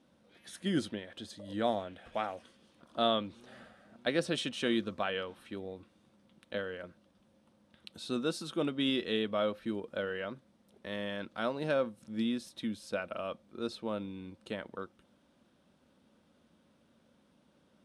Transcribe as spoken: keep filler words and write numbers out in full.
Excuse me, I just yawned. Wow. Um, I guess I should show you the biofuel area. So this is going to be a biofuel area, and I only have these two set up. This one can't work